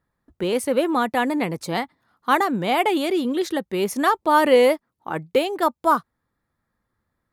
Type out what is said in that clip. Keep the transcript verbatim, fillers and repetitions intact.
பேசவே மாட்டான்னு நெனச்சேன், ஆனா மேடை ஏறி இங்கிலீஷ்ல பேசுனா பாரு, அடேங்கப்பா.